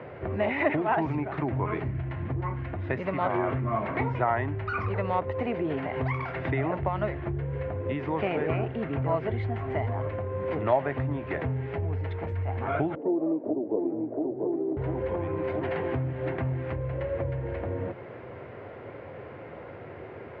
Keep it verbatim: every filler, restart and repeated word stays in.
Ne, kulturni krugovi, festival, dizajn, idemo op tribine, film, ponovim, izložbe, te ve i video, pozorišna scena, nove knjige, muzička scena, kulturni krugovi, krugovi, krugovi, krugovi.